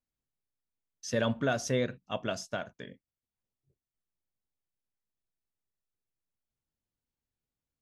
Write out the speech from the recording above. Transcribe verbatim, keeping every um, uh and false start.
Será un placer aplastarte.